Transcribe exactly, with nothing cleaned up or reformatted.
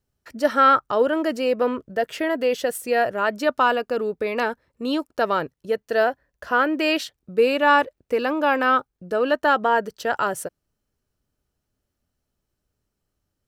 ख्जः औरङ्गजेबं दक्षिणदेशस्य राज्यपालकरूपेण नियुक्तवान्, यत्र खान्देश्, बेरार्, तेलङ्गाणा, दौलताबाद् च आसन्।